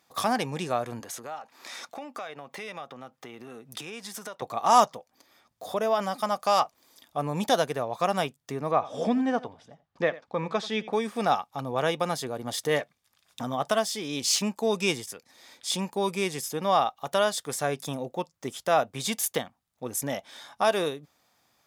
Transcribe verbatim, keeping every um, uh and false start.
かなり無理があるんですが、今回のテーマとなっている芸術だとかアート、これはなかなかあの見ただけではわからないっていうのが本音だと思うんですね。でこれ昔こういうふうなあの笑い話がありまして、あの新しい新興芸術新興芸術というのは新しく最近起こってきた美術展をですね、ある